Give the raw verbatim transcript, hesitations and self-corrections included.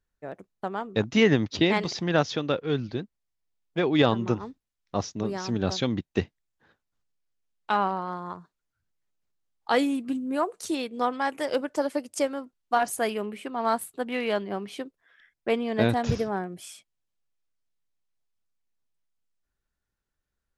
diyorum. Tamam mı? Ya diyelim ki bu Yani simülasyonda öldün ve uyandın. tamam. Aslında Uyandım. simülasyon bitti. Aa. Ay bilmiyorum ki. Normalde öbür tarafa gideceğimi varsayıyormuşum ama aslında bir uyanıyormuşum. Beni yöneten Evet. biri varmış.